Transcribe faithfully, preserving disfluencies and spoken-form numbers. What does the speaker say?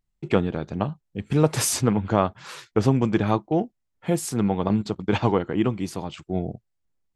견이라 해야 되나? 이 필라테스는 뭔가 여성분들이 하고 헬스는 뭔가 남자분들이 하고 약간 이런 게 있어가지고